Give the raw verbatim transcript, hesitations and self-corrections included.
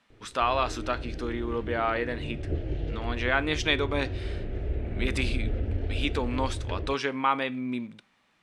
Stále sú takí, ktorí urobia jeden hit. No lenže ja v dnešnej dobe je tých hitov množstvo. A to, že máme my